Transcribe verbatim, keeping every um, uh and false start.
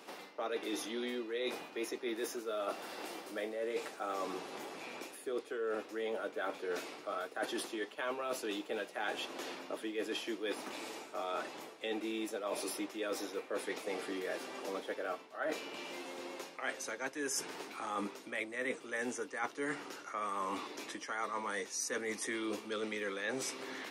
product is U U rig. Basically, this is a magnetic um, filter ring adapter. Uh, attaches to your camera, so you can attach uh, for you guys to shoot with uh, N Ds and also C P Ls. This is a perfect thing for you guys. I want to check it out. All right. All right. So I got this um, magnetic lens adapter um, to try out on my seventy-two millimeter lens.